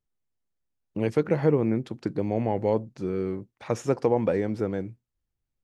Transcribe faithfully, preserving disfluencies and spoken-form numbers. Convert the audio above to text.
هي فكرة حلوة ان انتوا بتتجمعوا مع بعض، آه، بتحسسك طبعا بأيام زمان.